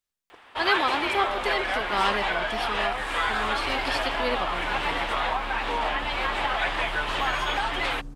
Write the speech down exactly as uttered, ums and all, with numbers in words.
あ、でもアンサーポテントがあれば私はこの周期してくれればこれで大丈夫。